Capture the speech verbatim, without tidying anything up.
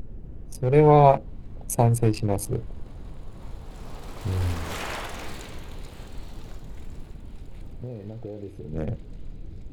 それは賛成します。うん。ねえ、なんか嫌ですよね。